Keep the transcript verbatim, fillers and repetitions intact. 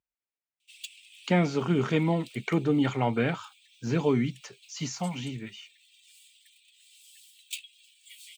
quinze rue Raymond et Clodomir Lambert, zéro huit, six cents Givet.